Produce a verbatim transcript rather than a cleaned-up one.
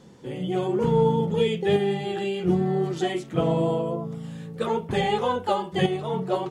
Ayant l'oubli des rilouges éclats, canter, en canter, en canter.